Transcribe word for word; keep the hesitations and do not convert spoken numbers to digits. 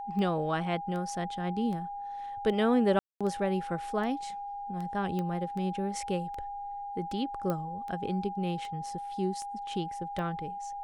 No, I had no such idea. But knowing that all was ready for flight, I thought you might have made your escape. The deep glow of indignation suffused the cheeks of Dantes.